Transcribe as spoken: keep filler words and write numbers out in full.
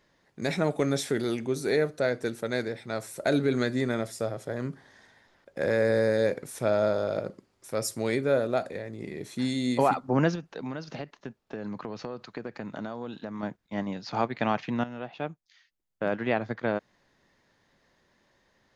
ان احنا ما كناش في الجزئية بتاعة الفنادق، احنا في قلب المدينة نفسها، فاهم؟ آه ف فاسمه ايه ده، لا يعني في في هو بمناسبة بمناسبة حتة الميكروباصات وكده، كان أنا أول لما يعني صحابي كانوا عارفين إن أنا رايح شرم، فقالوا لي على فكرة